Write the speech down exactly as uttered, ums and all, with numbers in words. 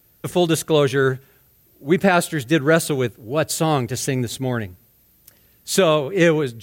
Full disclosure, we pastors did wrestle with what song to sing this morning. So it was